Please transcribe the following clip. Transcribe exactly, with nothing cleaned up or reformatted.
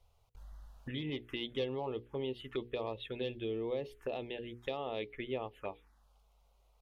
L'île était également le premier site opérationnel de l'Ouest américain à accueillir un phare.